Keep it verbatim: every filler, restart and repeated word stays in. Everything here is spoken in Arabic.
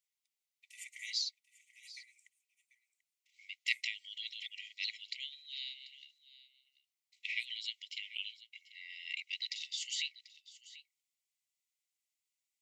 متّبع الموضوع ده بصراحة بقى لي فترة وباحاول أضبّط يعني يبقى ده تخصُّصي.